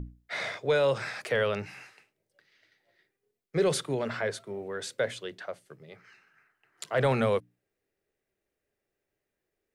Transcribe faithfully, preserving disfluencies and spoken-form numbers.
Well, Carolyn, middle school and high school were especially tough for me. I don't know if